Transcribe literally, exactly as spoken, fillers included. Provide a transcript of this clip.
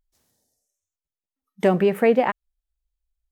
Don't be afraid to ask.